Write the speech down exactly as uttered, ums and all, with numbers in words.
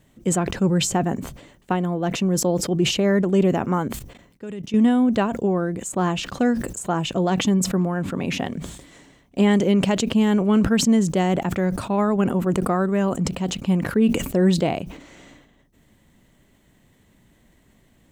is October seventh. Final election results will be shared later that month. Go to juneau.org slash clerk slash elections for more information. And in Ketchikan, one person is dead after a car went over the guardrail into Ketchikan Creek Thursday.